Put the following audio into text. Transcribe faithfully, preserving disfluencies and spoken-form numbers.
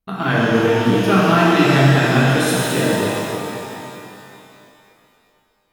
A elfwyd e'n gyd-dramâu neu gamgannau cysylltiedig.